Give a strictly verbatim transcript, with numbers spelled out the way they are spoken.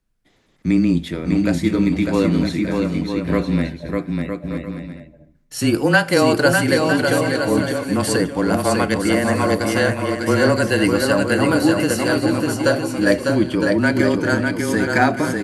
Mi nicho, Mi nunca ha sido nicho, mi nunca ha tipo de sido mi música, tipo de música, rock me, rock me, rock me. Sí, una que Sí, otra una sí le que otra sí le escucho, por, no sé, por la fama que tienen o lo que sea, porque es lo que te digo, o sea, aunque no me guste, si algo me gusta, la escucho, una que otra se escapa